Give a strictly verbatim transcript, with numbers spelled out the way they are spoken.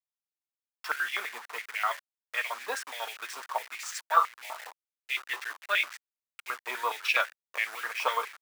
trigger unit gets taken out, and on this model, this is called the Smart model. It gets replaced with a little chip, and we're going to show it